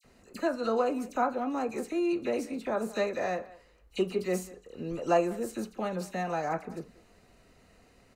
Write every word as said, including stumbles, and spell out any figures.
because of the way he's talking, I'm like, is he basically trying to say that he could just, like, is this his point of saying, like, I could just